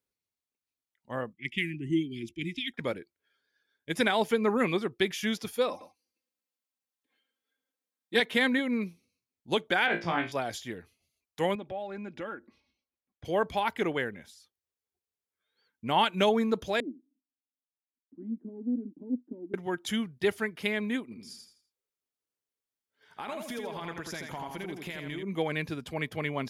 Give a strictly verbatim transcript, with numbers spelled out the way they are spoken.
Or I can't remember who it was, but he talked about it. It's an elephant in the room. Those are big shoes to fill. Yeah, Cam Newton looked bad at times last year. Throwing the ball in the dirt. Poor pocket awareness. Not knowing the play. Pre-COVID and post-COVID were two different Cam Newtons. I don't, I don't feel one hundred percent confident with Cam Newton going into the twenty twenty-one